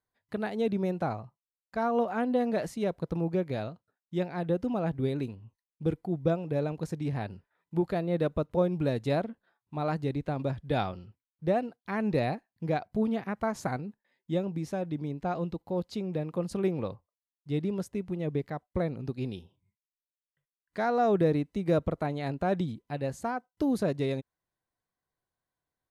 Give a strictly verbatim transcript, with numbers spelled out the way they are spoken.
Kenanya di mental. Kalau Anda nggak siap ketemu gagal, yang ada tuh malah dwelling, berkubang dalam kesedihan. Bukannya dapat poin belajar, malah jadi tambah down. Dan Anda nggak punya atasan yang bisa diminta untuk coaching dan konseling loh. Jadi mesti punya backup plan untuk ini. Kalau dari tiga pertanyaan tadi ada satu saja yang